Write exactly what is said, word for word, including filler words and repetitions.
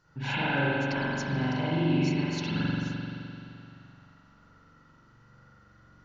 Follow the stats met any use instruments.